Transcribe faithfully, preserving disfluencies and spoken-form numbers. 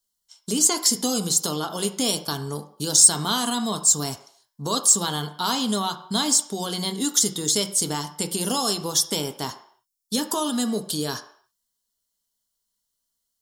Lisäksi toimistolla oli teekannu, jossa Mara Motsue, Botswanan ainoa naispuolinen yksityisetsivä, teki rooibos-teetä, ja kolme mukia.